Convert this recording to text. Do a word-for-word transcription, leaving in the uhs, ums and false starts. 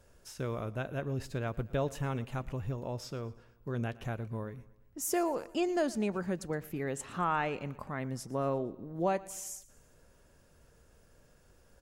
So uh, that, that really stood out. But Belltown and Capitol Hill also were in that category. So in those neighborhoods where fear is high and crime is low, what's